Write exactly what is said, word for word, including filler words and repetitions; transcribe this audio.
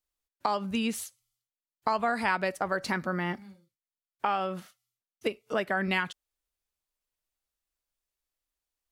of these, of our habits, of our temperament, mm. of the, like our natural